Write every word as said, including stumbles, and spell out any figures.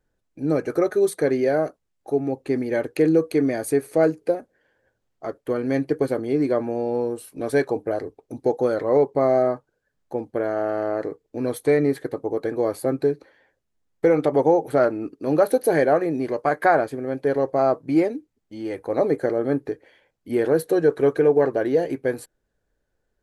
No, yo creo que buscaría como que mirar qué es lo que me hace falta actualmente, pues a mí, digamos, no sé, comprar un poco de ropa, comprar unos tenis, que tampoco tengo bastantes, pero no tampoco, o sea, n- no un gasto exagerado ni, ni ropa cara, simplemente ropa bien y económica realmente. Y el resto yo creo que lo guardaría y pensaría